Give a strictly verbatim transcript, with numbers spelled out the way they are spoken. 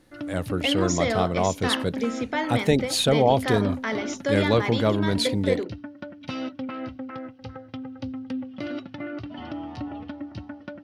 effort serving my time in office, but I think so often you know, local governments can get